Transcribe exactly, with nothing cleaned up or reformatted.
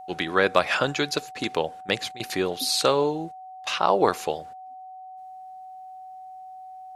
will be read by hundreds of people makes me feel so powerful.